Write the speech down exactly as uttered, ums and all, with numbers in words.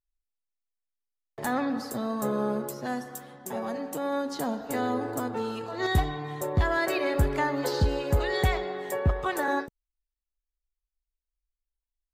I'm so obsessed. I want to chop your kobe. Ule, nobody dey make a wish. Ule, open up.